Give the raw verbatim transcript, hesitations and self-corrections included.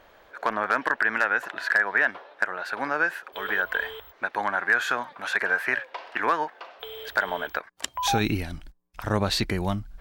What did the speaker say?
Cuando me ven por primera vez les caigo bien, pero la segunda vez, olvídate. Me pongo nervioso, no sé qué decir, y luego... Espera un momento. Soy Ian, arroba C K uno,